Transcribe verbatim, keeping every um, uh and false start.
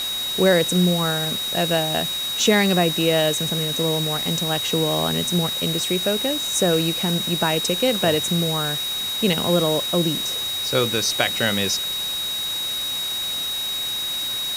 where it's more of a sharing of ideas and something that's a little more intellectual and it's more industry focused. So you can you buy a ticket, but it's more, you know, a little elite. So the spectrum is